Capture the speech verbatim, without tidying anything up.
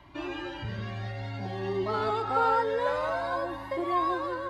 uma palavra